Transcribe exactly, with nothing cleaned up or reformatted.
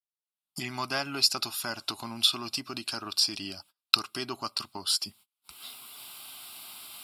Il modello è stato offerto con un solo tipo di carrozzeria, torpedo quattro posti.